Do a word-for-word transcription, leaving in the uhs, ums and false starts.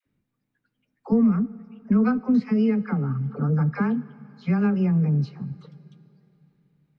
Kuma no va aconseguir acabar, però el Dakar ja l'havia enganxat.